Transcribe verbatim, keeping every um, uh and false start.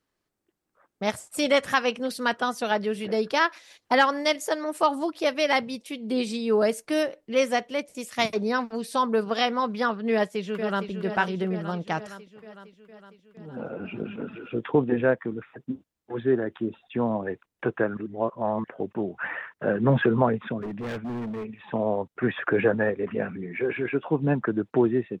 Merci d'être avec nous ce matin sur Radio Judaïka. Alors, Nelson Montfort, vous qui avez l'habitude des J O, est-ce que les athlètes israéliens vous semblent vraiment bienvenus à ces Jeux Olympiques de Paris deux mille vingt-quatre? euh, je, je, je trouve déjà que le fait de poser la question est totalement en propos. Euh, non seulement ils sont les bienvenus, mais ils sont plus que jamais les bienvenus. Je, je, je trouve même que de poser cette